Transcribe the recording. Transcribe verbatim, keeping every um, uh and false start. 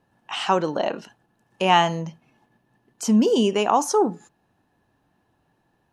how to live. And to me, they also